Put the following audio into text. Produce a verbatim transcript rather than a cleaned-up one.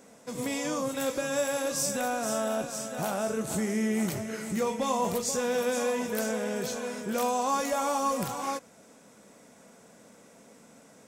میونه بزنن حرفی یا با حسینش لایم